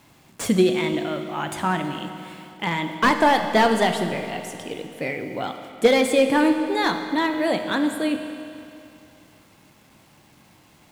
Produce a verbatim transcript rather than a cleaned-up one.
to the end of autonomy. And I thought that was actually very executed very well. Did I see it coming? No, not really. Honestly,